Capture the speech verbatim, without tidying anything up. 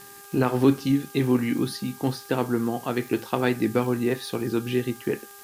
L'art votive évolue aussi considérablement avec le travail des bas-reliefs sur les objets rituels.